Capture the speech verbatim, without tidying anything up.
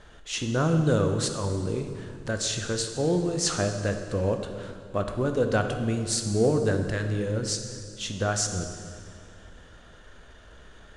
She now knows only that she has always had that thought, but whether that means more than ten years, she does not